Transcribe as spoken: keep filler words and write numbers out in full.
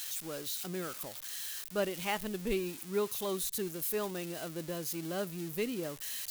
was a miracle. But it happened to be real close to the filming of the Does He Love You video.